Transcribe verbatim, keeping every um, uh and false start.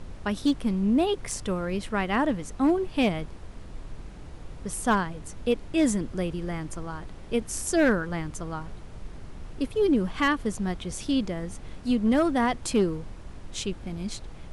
Why, he can make stories right out of his own head. Besides, it isn't Lady Lancelot, it's Sir Lancelot. If you knew half as much as he does, you'd know that too, she finished,